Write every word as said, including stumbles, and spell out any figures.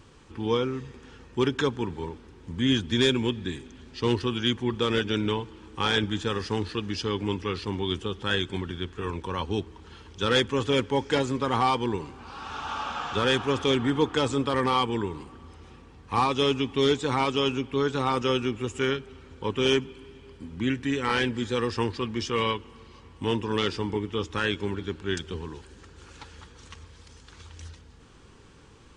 Twelve পরীক্ষাপূর্বক বিশ দিনের মধ্যে সংসদ রিপোর্ট দানের জন্য আইন বিচার ও সংসদ বিষয়ক মন্ত্রণালয় সম্পর্কিত স্থায়ী কমিটিতে প্রেরণ করা হোক। যারা এই প্রস্তাবের পক্ষে আছেন তারা হা বলুন, যারা এই প্রস্তাবের বিপক্ষে আছেন তারা না বলুন। হা জয়যুক্ত হয়েছে, হা জয়যুক্ত হয়েছে, হা জয়যুক্ত হচ্ছে। অতএব বিলটি আইন বিচার ও সংসদ বিষয়ক মন্ত্রণালয় সম্পর্কিত স্থায়ী কমিটিতে প্রেরিত হল।